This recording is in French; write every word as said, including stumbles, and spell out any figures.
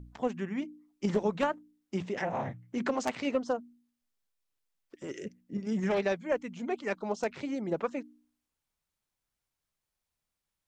proche de lui, il regarde, et il fait, il commence à crier comme ça. Et, il, genre, il a vu la tête du mec, il a commencé à crier, mais il a pas fait